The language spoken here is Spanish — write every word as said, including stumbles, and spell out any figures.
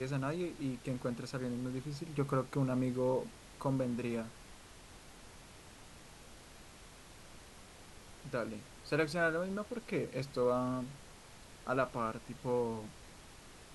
a nadie y que encuentres a alguien es muy difícil, yo creo que un amigo convendría. Dale, selecciona lo mismo porque esto va a la par, tipo